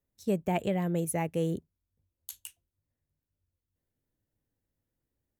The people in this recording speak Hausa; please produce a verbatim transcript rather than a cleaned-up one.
tsakiyar da'ira mai zagaye.